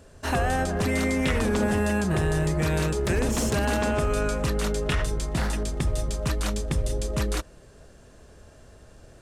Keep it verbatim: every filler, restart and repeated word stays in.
Happy when I got this hour.